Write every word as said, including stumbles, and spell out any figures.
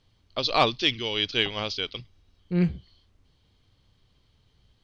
Alltså allting går i tre gånger hastigheten. Mm.